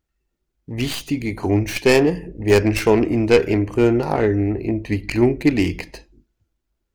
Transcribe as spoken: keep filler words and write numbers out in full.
Wichtige Grundsteine werden schon in der embryonalen Entwicklung gelegt.